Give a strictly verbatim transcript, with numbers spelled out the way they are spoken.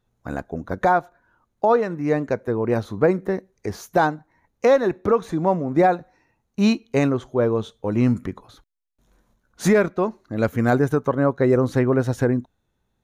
en la CONCACAF, hoy en día en categoría sub veinte, están en el próximo Mundial y en los Juegos Olímpicos. Cierto, en la final de este torneo cayeron seis goles a cero